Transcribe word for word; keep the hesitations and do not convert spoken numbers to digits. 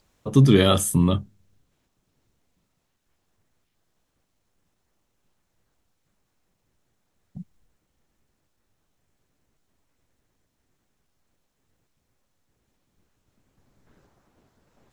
Tatlı duruyor aslında.